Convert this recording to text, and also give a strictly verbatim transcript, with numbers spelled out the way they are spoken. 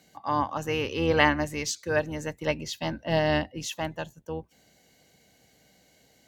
a, az élelmezés környezetileg is, fenn, is fenntartható.